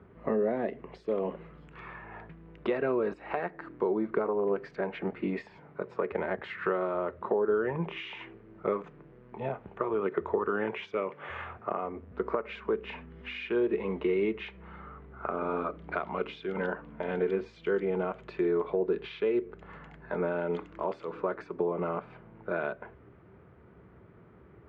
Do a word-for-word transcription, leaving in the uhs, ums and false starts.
Alright, so ghetto as heck, but we've got a little extension piece that's like an extra quarter inch of, yeah, probably like a quarter inch. So um, the clutch switch should engage uh, that much sooner, and it is sturdy enough to hold its shape, and then also flexible enough that